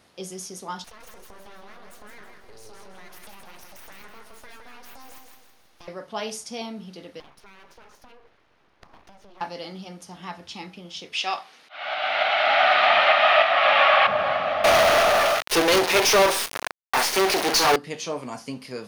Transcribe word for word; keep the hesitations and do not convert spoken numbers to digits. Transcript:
Is this his last? They replaced him. He did a bit. Have it in him to have a championship shot. For me, Petrov, I think of Vitaly Petrov and I think of